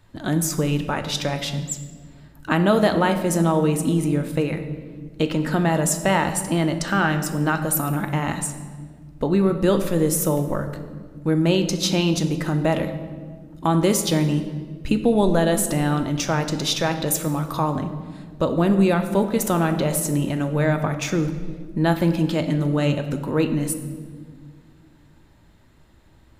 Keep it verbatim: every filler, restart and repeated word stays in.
unswayed by distractions. I know that life isn't always easy or fair. It can come at us fast and at times will knock us on our ass. But we were built for this soul work. We're made to change and become better. On this journey, people will let us down and try to distract us from our calling. But when we are focused on our destiny and aware of our truth, nothing can get in the way of the greatness